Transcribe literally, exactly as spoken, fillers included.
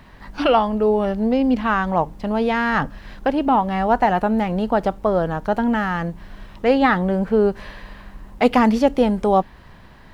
ลองดูไม่มีทางหรอกฉันว่ายากก็ที่บอกไงว่าแต่ละตำแหน่งนี่กว่าจะเปิดนะก็ตั้งนานและอีกอย่างหนึ่งคือไอการที่จะเตรียมตัว